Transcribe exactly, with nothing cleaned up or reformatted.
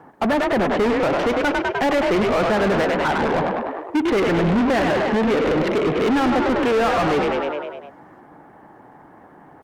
Og hvad skal der til for at sikre, at F N også er relevant fremover? Vi taler med nuværende og tidligere danske F N-ambassadører om et